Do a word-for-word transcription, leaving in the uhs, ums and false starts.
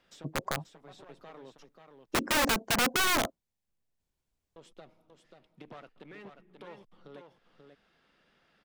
Y katsottava Dipartimento